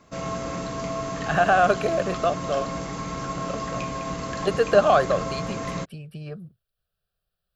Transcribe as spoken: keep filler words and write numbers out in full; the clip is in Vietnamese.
À, ok, thì tốt rồi. Tốt rồi. Thế tôi, tôi hỏi cậu tí thì thì thì